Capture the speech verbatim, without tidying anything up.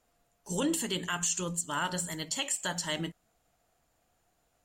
Grund für den Absturz war, dass eine Textdatei mit